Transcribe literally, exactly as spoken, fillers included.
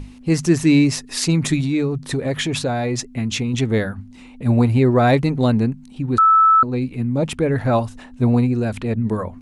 His disease seemed to yield to exercise and change of air, and when he arrived in London, he was in much better health than when he left Edinburgh.